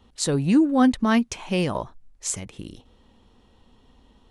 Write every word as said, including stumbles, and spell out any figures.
"So you want my tail," said he.